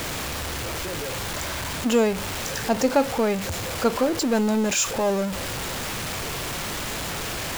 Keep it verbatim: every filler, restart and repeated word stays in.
Джой, а ты какой? Какой у тебя номер школы?